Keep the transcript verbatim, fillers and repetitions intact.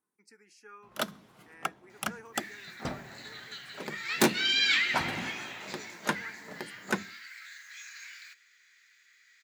to the show, and we really hope you guys enjoy it.